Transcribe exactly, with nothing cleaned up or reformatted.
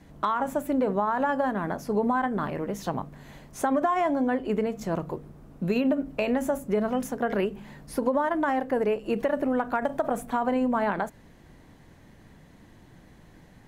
R S എസിന്റെ വാലാകാനാണ് സുകുമാരൻ നായരുടെ ശ്രമം. സമുദായ അംഗങ്ങൾ ഇതിനെ ചെറുക്കും. വീണ്ടും N S S general secretary Sukumaran നായർക്കെതിരെ ഇത്തരത്തിലുള്ള കടുത്ത പ്രസ്താവനയുമായാണ്